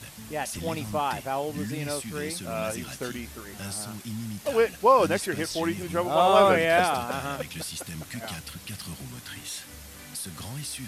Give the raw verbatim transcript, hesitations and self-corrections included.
Yeah, twenty-five. How old was he in oh three? Uh, he was thirty-three. Uh-huh. Oh, wait. Whoa, next year hit forty in the Trouble one eleven. Oh, yeah. Uh-huh.